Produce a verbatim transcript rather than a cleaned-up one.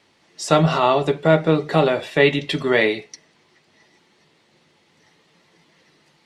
Somehow the purple colour faded to grey.